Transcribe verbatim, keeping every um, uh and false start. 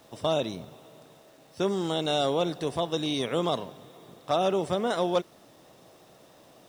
البخاري. ثم ناولت فضلي عمر. قالوا فما أول